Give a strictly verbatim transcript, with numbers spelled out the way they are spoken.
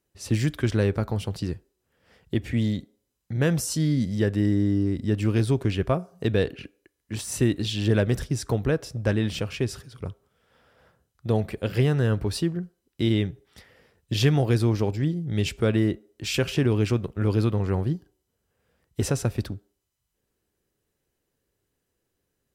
C'est juste que je ne l'avais pas conscientisé. Et puis, même s'il y a des, il y a du réseau que je n'ai pas, eh ben, c'est, j'ai la maîtrise complète d'aller le chercher, ce réseau-là. Donc, rien n'est impossible. Et j'ai mon réseau aujourd'hui, mais je peux aller chercher le réseau, le réseau dont j'ai envie. Et ça, ça fait tout.